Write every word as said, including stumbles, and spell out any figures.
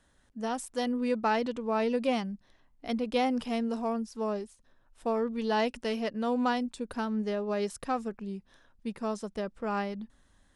Thus then we abided a while again, and again came the horn's voice, for belike they had no mind to come their ways covertly, because of their pride.